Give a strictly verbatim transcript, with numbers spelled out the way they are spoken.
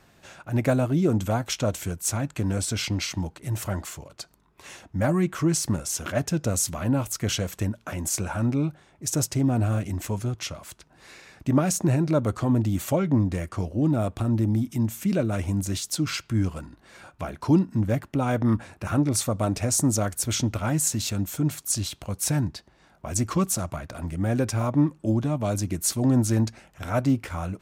Eine Galerie und Werkstatt für zeitgenössischen Schmuck in Frankfurt. Merry Christmas, rettet das Weihnachtsgeschäft den Einzelhandel, ist das Thema in H R-Info Wirtschaft. Die meisten Händler bekommen die Folgen der Corona-Pandemie in vielerlei Hinsicht zu spüren. Weil Kunden wegbleiben, der Handelsverband Hessen sagt zwischen dreißig und fünfzig Prozent, weil sie Kurzarbeit angemeldet haben oder weil sie gezwungen sind, radikal